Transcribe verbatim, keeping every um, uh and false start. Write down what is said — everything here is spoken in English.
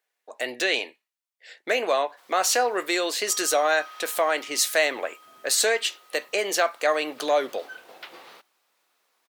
and Dean. Meanwhile, Marcel reveals his desire to find his family, a search that ends up going global.